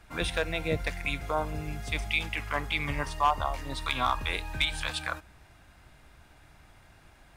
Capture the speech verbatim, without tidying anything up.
refresh करने के तकरीबन फिफ्टीन टू ट्वेंटी मिनट्स बाद आपने इसको यहाँ पे रिफ्रेश कर